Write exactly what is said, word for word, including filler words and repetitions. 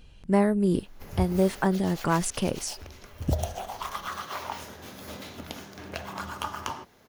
Marry me and live under a glass case.